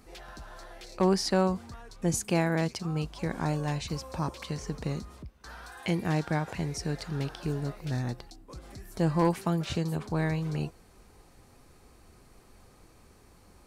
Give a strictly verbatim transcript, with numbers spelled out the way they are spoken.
Also, mascara to make your eyelashes pop just a bit, and eyebrow pencil to make you look mad. The whole function of wearing makeup